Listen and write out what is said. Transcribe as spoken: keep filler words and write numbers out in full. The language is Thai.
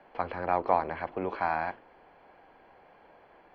ฟังทางเราก่อนนะครับคุณลูกค้า